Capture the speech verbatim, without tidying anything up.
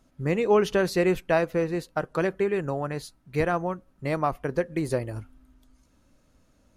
Many old-style serif typefaces are collectively known as Garamond, named after the designer.